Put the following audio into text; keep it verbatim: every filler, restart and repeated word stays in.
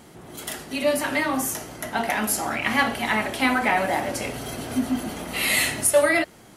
You doing something else? Okay, I'm sorry. I have a, I have a camera guy with attitude. So we're going to